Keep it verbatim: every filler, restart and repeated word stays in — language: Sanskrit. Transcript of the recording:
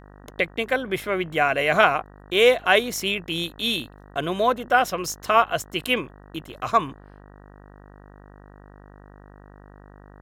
टेक्निकल् विश्वविद्यालयः ए.ऐ.सी.टी.ई. अनुमोदिता संस्था अस्ति किम् इति अहं